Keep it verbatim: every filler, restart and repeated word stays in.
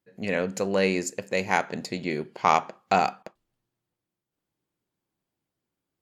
you know, delays if they happen to you pop up.